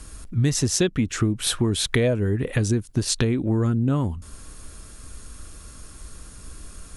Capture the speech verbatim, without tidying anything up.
Mississippi troops were scattered as if the state were unknown.